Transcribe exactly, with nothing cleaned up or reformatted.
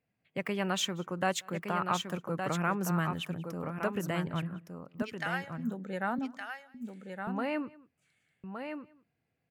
яка є нашою викладачкою яка та авторкою програм з менеджменту. Добрий день, Ольга. Добрий день, Ольга. Добрий ранок. Добрий ранок. Ми, ми